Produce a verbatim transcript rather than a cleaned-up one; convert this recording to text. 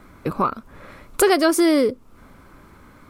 话，这个就是